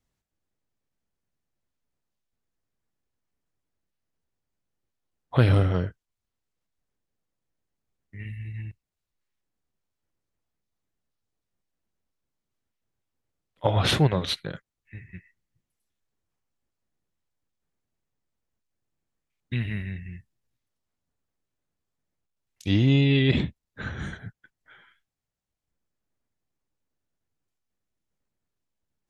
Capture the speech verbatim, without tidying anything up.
はいはいはい。うーん。ああ、そうなんですね。うんうんうんうんうん。ええ。